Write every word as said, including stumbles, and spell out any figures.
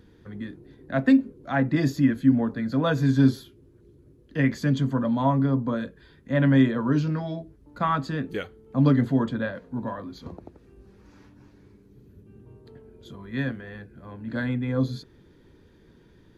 I'm gonna get, I think I did see a few more things, unless it's just an extension for the manga, but anime original content. Yeah. I'm looking forward to that regardless. So, so yeah, man. Um, you got anything else to say?